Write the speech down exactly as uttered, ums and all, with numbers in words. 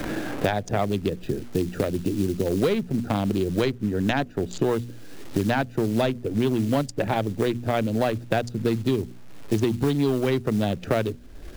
That's how they get you. They try to get you to go away from comedy, away from your natural source, your natural light that really wants to have a great time in life. That's what they do, is they bring you away from that, try to